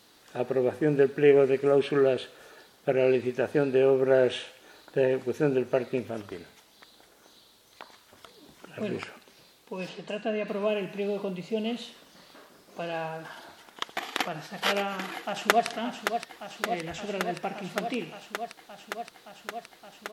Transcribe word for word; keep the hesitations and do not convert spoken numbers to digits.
a aprobación del pliego de cláusulas para la licitación de obras de ejecución del parque infantil. Bueno, pues se trata de aprobar el pliego de condiciones para, para sacar a, a subasta, a subasta, a subasta eh, las obras del parque infantil.